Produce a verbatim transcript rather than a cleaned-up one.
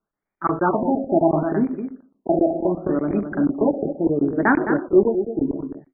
Els arbres seran amanits per la força de la nit cantó que feia vibrar les seues fulles.